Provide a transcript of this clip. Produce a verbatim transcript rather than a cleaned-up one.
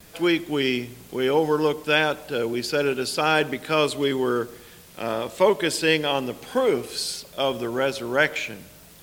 week we we overlooked that. Uh, we set it aside because we were uh, focusing on the proofs of the resurrection.